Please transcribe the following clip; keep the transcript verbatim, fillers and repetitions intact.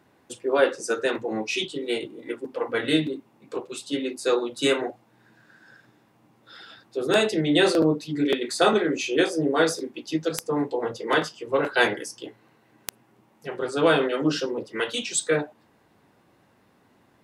успеваете за темпом учителя, или вы проболели и пропустили целую тему, то знаете, меня зовут Игорь Александрович, и я занимаюсь репетиторством по математике в Архангельске. Образование у меня высшее математическое.